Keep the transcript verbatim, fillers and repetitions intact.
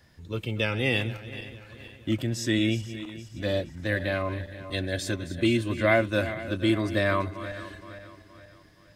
Looking down in, you can see that they're down in there so that the bees will drive the, the beetles down.